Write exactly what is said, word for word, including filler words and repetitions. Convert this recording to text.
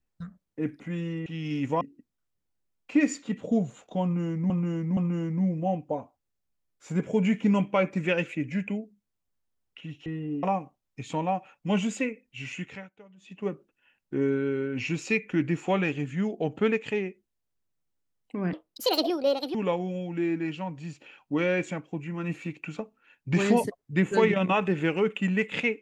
Et puis, qui va- qu'est-ce qui prouve qu'on ne, nous, ne, nous ne nous ment pas? C'est des produits qui n'ont pas été vérifiés du tout, qui, qui voilà, ils sont là. Moi, je sais, je suis créateur de site web. Euh, je sais que des fois, les reviews, on peut les créer. Ouais. Tu sais, les reviews, les, les reviews. Là où les, les gens disent, ouais, c'est un produit magnifique, tout ça. Des Ouais, fois, c'est des fois, il y en a des véreux qui les créent.